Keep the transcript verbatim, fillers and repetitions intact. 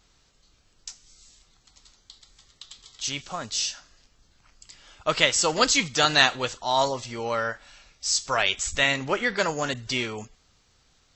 G-Punch. Okay, so once you've done that with all of your sprites, then what you're going to want to do